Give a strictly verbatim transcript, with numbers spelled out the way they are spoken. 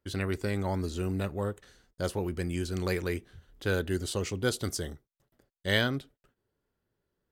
and everything on the Zoom network. That's what we've been using lately to do the social distancing. And